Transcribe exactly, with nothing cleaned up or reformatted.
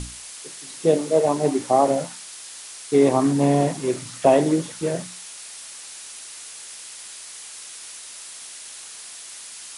इसके अंदर हमें दिखा रहा है कि हमने एक स्टाइल यूज़ किया है।